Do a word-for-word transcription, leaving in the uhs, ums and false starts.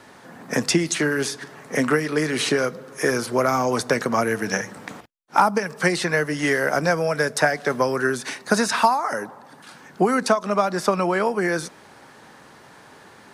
and teachers and great leadership is what I always think about every day. I've been patient every year. I never wanted to attack the voters because it's hard. We were talking about this on the way over here.